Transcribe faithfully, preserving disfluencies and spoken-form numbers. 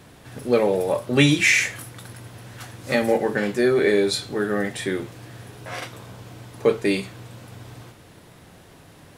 little leash, and what we're going to do is we're going to put the